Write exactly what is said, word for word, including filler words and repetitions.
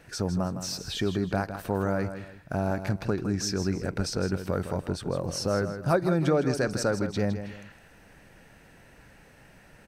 or months, she'll be back for a uh, completely silly episode of Fofop as well. So hope you enjoyed this episode with Jen.